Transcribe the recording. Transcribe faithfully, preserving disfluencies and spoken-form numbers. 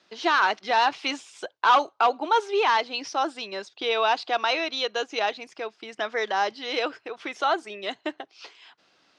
Já, já fiz al algumas viagens sozinhas, porque eu acho que a maioria das viagens que eu fiz, na verdade, eu eu fui sozinha.